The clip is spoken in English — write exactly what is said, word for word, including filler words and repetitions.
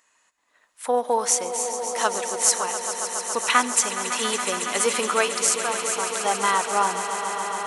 Four horses, covered with sweat, were panting and heaving as if in great distress after their mad run.